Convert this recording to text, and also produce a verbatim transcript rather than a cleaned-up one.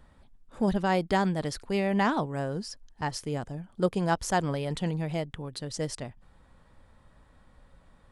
"What have I done that is queer now, Rose?" asked the other, looking up suddenly and turning her head towards her sister.